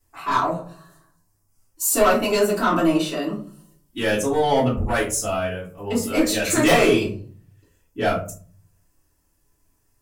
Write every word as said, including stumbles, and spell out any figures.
how. So I think it was a combination. Yeah, it's a little on the bright side. I will it's, say. It's yeah, today. Yeah.